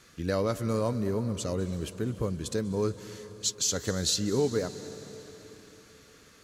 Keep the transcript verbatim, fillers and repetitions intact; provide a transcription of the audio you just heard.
Vi laver i hvert fald noget om i ungdomsafdelingen, vi spiller på en bestemt måde. Så kan man sige, at O B er